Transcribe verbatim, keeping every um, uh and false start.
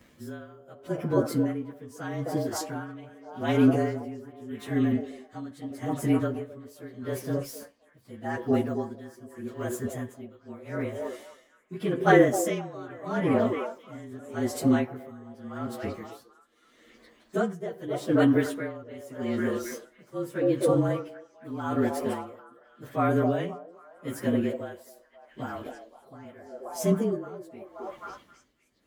is uh, applicable to many different sciences, astronomy. Lighting guides use it to determine how much intensity they'll get from a certain distance. If they back away double the distance, they get less intensity but more area. We can apply that same law to audio, and it applies to microphones and loudspeakers. Doug's definition of inverse square law basically is this. The closer I get to a mic, the louder it's going to get. The farther away, it's going to get less loud, quieter. Same thing with loudspeakers.